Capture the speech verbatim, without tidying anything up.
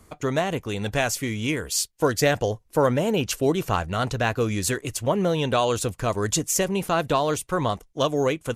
dramatically in the past few years. For example, for a man age forty-five non-tobacco user, it's one million dollars of coverage at seventy-five dollars per month, level rate for